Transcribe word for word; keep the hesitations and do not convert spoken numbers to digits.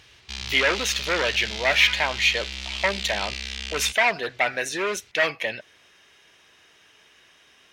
The oldest village in Rush Township, Hometown, was founded by Messrs. Duncan.